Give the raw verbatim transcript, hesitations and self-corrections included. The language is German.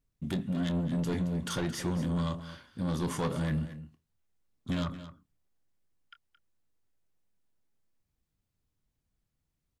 binden einen in solchen Traditionen immer, immer sofort ein. Ja.